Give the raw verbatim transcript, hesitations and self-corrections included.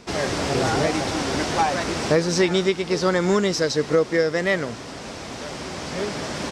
Eso significa que son inmunes a su propio veneno.